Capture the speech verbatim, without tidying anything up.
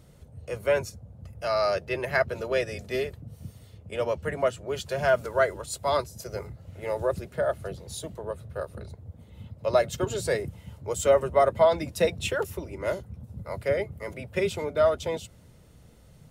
events uh, didn't happen the way they did, you know, but pretty much wish to have the right response to them, you know, roughly paraphrasing, super roughly paraphrasing. But like the scriptures say, whatsoever is brought upon thee, take cheerfully, man, okay? And be patient with thou change